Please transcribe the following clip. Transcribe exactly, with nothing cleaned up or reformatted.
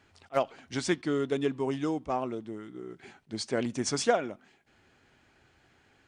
Alors, je sais que Daniel Borillo parle de, de, de stérilité sociale.